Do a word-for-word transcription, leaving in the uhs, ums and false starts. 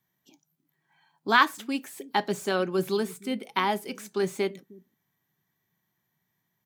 Last week's episode was listed as explicit